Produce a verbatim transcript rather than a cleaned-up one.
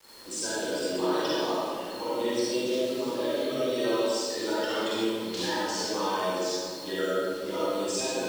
Instead of doing my job, what makes me different from everybody else is I try to maximize your, your incentive.